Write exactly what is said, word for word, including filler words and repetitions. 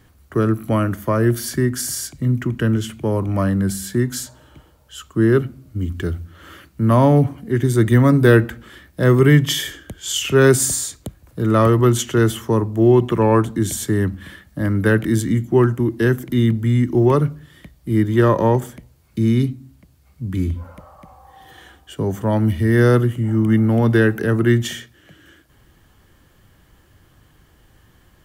twelve point five six into ten raised to the power minus six square meter. Now it is a given that average stress, allowable stress for both rods is same, and that is equal to F A B over area of A B. So from here you will know that average